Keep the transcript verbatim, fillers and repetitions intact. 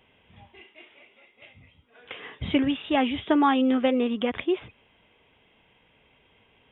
Celui-ci a justement une nouvelle navigatrice.